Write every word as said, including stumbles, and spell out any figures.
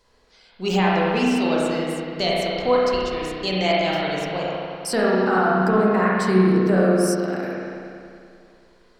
We have the resources that support teachers in that effort as well. So um, going back to those uh,